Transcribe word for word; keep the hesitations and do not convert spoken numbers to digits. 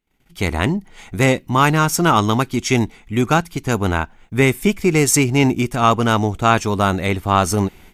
Gelen ve manasını anlamak için lügat kitabına ve fikr ile zihnin itabına muhtaç olan elfazın